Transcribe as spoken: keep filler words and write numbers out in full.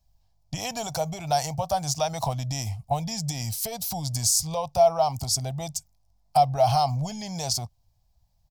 The Eid al-Kabir na important Islamic holiday. On this day, faithfuls dey slaughter ram to celebrate Abraham willingness to